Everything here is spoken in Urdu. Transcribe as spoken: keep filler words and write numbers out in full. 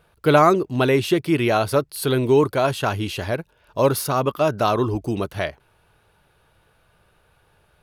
کلانگ ملائیشیا کی ریاست سلنگور کا شاہی شہر اور سابقہ دار الحکومت ہے۔